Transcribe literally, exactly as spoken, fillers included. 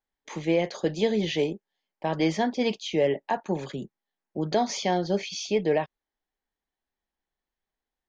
pouvait être dirigé par des intellectuels appauvris ou d'anciens officiers de l'armée.